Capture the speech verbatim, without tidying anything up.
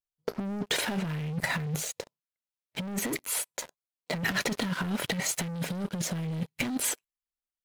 gut verweilen kannst. Wenn du sitzt, dann achte darauf, dass deine Wirbelsäule ganz